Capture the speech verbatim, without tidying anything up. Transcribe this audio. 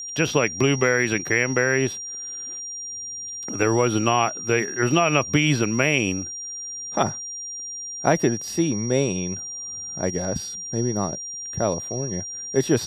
just like blueberries and cranberries, there was not they, there's not enough bees in Maine. Huh. I could see Maine, I guess. Maybe not California. It's just